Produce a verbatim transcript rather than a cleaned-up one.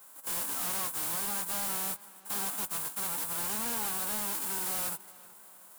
الأراضي والمباني المحيطة بالقضبة الإبراهيمية والمباني